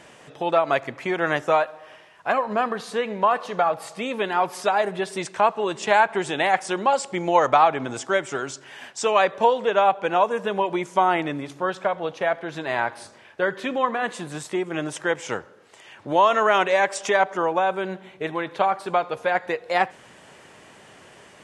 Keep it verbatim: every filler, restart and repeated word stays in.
I pulled out my computer and I thought, I don't remember seeing much about Stephen outside of just these couple of chapters in Acts. There must be more about him in the Scriptures. So I pulled it up, and other than what we find in these first couple of chapters in Acts, there are two more mentions of Stephen in the Scripture. One around Acts chapter eleven is when it talks about the fact that at